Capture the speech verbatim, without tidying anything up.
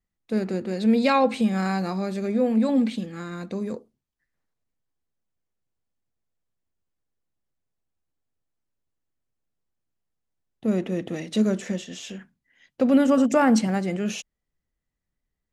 对对对，什么药品啊，然后这个用用品啊都有。对对对，这个确实是，都不能说是赚钱了，简直就是。